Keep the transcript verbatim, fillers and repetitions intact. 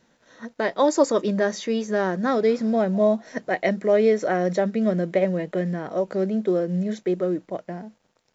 like all sorts of industries lah nowadays more and more like employers are jumping on the bandwagon lah according to a newspaper report lah